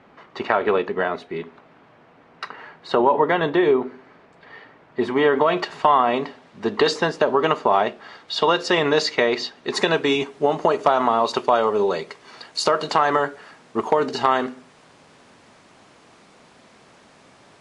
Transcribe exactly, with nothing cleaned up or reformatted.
to calculate the ground speed. So what we're going to do is we are going to find the distance that we're going to fly. So let's say in this case it's going to be one point five miles to fly over the lake. Start the timer, record the time.